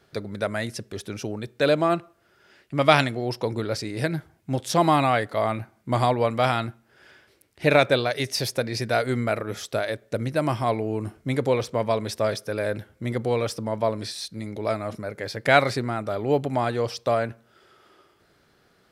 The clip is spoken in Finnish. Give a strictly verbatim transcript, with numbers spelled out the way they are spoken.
kuin mitä mä itse pystyn suunnittelemaan. Ja mä vähän niin kuin uskon kyllä siihen, mutta samaan aikaan mä haluan vähän herätellä itsestäni sitä ymmärrystä, että mitä mä haluun, minkä puolesta mä oon valmis taisteleen, minkä puolesta mä oon valmis niin kuin lainausmerkeissä kärsimään tai luopumaan jostain.